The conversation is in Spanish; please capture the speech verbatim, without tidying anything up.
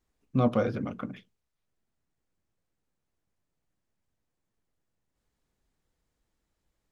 No puedes llamar con él.